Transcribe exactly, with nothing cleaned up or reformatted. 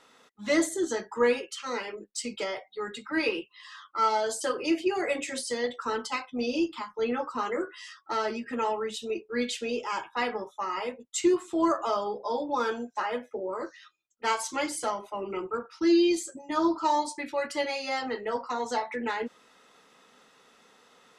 this is a great time to get your degree. Uh, so if you are interested, contact me, Kathleen O'Connor. Uh, you can all reach me, reach me at five oh five, two four zero, zero one five four. That's my cell phone number. Please, no calls before ten A M and no calls after nine.